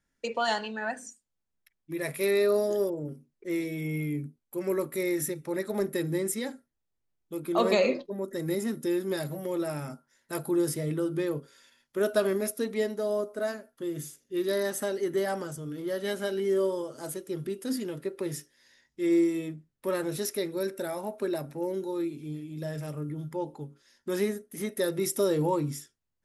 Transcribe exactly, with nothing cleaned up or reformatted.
¿Tipo de anime ves? Mira que veo eh, como lo que se pone como en tendencia, lo que uno Ok. ve como tendencia, entonces me da como la, la curiosidad y los veo. Pero también me estoy viendo otra, pues ella ya sale, es de Amazon, ella ya ha salido hace tiempito, sino que pues eh, por las noches que vengo del trabajo, pues la pongo y, y- y la desarrollo un poco. No sé si, si te has visto The Voice.